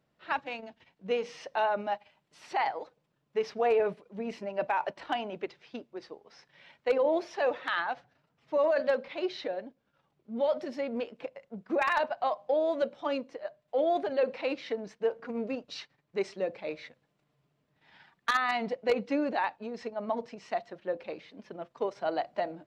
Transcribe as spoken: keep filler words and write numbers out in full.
having this um, cell, this way of reasoning about a tiny bit of heat resource. They also have, for a location, what does it mean? Grab uh, all the point, uh, all the locations that can reach this location. And they do that using a multi-set of locations, and of course I'll let them